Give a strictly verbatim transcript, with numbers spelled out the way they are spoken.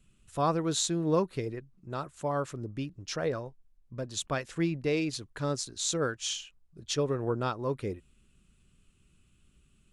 Father was soon located, not far from the beaten trail, but despite three days of constant search, the children were not located.